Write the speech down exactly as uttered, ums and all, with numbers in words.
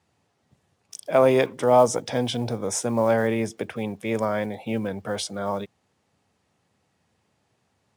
Eliot draws attention to the similarities between feline and human personality.